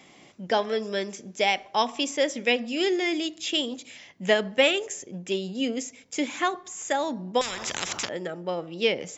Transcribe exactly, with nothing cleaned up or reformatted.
Government debt officers regularly change the banks they use to help sell bonds after a number of years.